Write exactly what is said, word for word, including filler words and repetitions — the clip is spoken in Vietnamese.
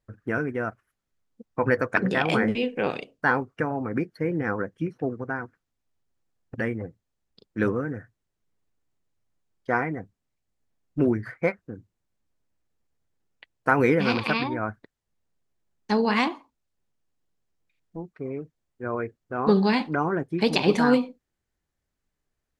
Nhớ rồi chưa? Hôm nay tao cảnh Dạ cáo em mày. biết rồi. Tao cho mày biết thế nào là chí khôn của tao. Đây nè, lửa nè, trái nè, mùi khét nè. Tao nghĩ rằng là mày sắp đi À, rồi. xấu quá, Ok, rồi đó. mừng quá, Đó là chí phải khôn chạy của tao. thôi.